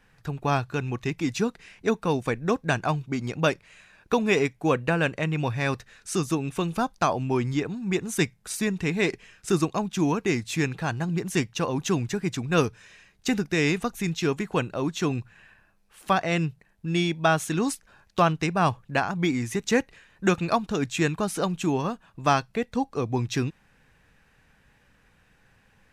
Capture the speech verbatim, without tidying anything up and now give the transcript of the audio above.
thông qua gần một thế kỷ trước yêu cầu phải đốt đàn ong bị nhiễm bệnh. Công nghệ của Dalan Animal Health sử dụng phương pháp tạo mồi nhiễm miễn dịch xuyên thế hệ, sử dụng ong chúa để truyền khả năng miễn dịch cho ấu trùng trước khi chúng nở. Trên thực tế, vaccine chứa vi khuẩn ấu trùng Phaetonibacillus toàn tế bào đã bị giết chết, được ong thợ truyền qua sữa ong chúa và kết thúc ở buồng trứng.